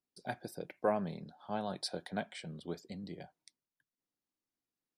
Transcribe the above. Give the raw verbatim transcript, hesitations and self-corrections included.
The epithet "Brahmin" highlights her connections with India.